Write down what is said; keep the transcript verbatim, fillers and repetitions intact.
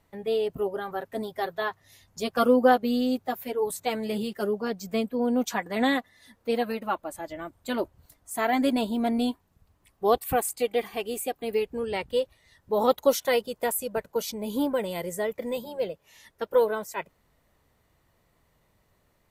ਕਹਿੰਦੇ programme work ਨਹੀਂ ਕਰਦਾ, ਜੇ ਕਰੂਗਾ ਵੀ ਤਾਂ ਫਿਰ ਉਸ ਟਾਈਮ ਲਈ ਹੀ ਕਰੂਗਾ, ਜਿੱਦਾਂ ਤੂੰ ਇਹਨੂੰ ਛੱਡ ਦੇਣਾ ਤੇਰਾ weight ਵਾਪਸ ਆ ਜਾਣਾ। ਚਲੋ ਸਾਰਿਆਂ ਦੇ ਨਹੀਂ ਮੰਨੀ, ਬਹੁਤ ਫਰਸਟ੍ਰੇਟਡ ਹੈਗੀ ਸੀ ਆਪਣੇ weight ਨੂੰ ਲੈ ਕੇ, ਬਹੁਤ ਕੁਛ ਟਰਾਈ ਕੀਤਾ ਸੀ ਬਟ ਕੁਛ ਨਹੀਂ ਬਣਿਆ, ਰਿਜ਼ਲਟ ਨਹੀਂ ਮਿਲੇ, ਤਾਂ ਪ੍ਰੋਗਰਾਮ ਸਟਾਰਟ